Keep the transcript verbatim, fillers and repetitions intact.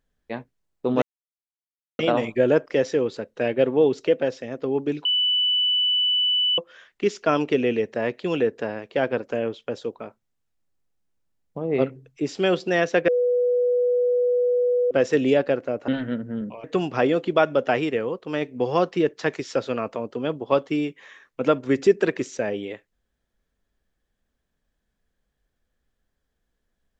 क्या तुम नहीं बताओ। नहीं, गलत कैसे हो सकता है? अगर वो उसके पैसे हैं तो वो बिल्कुल, किस काम के लिए लेता है, क्यों लेता है, क्या करता है उस पैसों का? वही। और इसमें उसने ऐसा कर, पैसे लिया करता था। हम्म हम्म हम्म। और तुम भाइयों की बात बता ही रहे हो, तो मैं एक बहुत ही अच्छा किस्सा सुनाता हूँ तुम्हें, बहुत ही मतलब विचित्र किस्सा है ये।